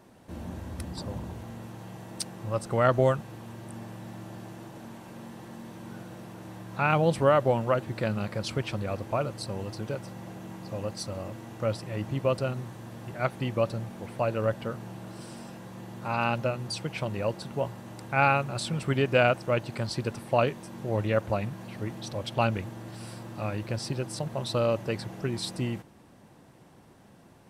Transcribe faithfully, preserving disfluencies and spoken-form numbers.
So let's go airborne. And once we're airborne, right, we can uh, can switch on the autopilot. So let's do that. So let's uh, press the A P button, the F D button for flight director, and then switch on the altitude one. And as soon as we did that, right, you can see that the flight or the airplane starts climbing. Uh, you can see that sometimes uh, takes a pretty steep